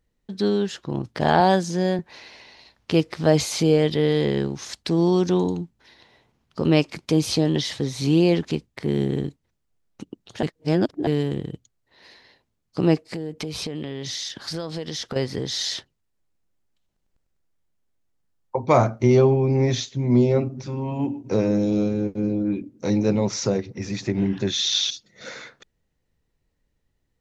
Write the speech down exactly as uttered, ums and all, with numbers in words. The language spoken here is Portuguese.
todos, com a casa, o que é que vai ser eh, o futuro, como é que tencionas fazer, o que é que, eh, como é que tencionas resolver as coisas? Opa, eu neste momento eh, ainda não sei. Existem muitas